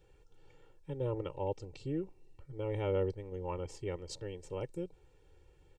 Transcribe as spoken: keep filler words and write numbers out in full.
And now I'm going to Alt and Q. And now we have everything we want to see on the screen selected.